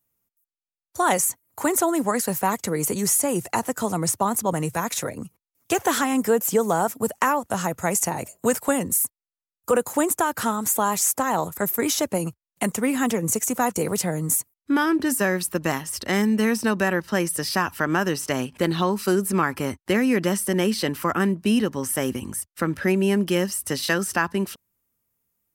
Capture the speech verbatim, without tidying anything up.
Plus, Quince only works with factories that use safe, ethical, and responsible manufacturing. Get the high-end goods you'll love without the high price tag with Quince. Go to quince.com slash style for free shipping and three sixty-five day returns. Mom deserves the best, and there's no better place to shop for Mother's Day than Whole Foods Market. They're your destination for unbeatable savings, from premium gifts to show-stopping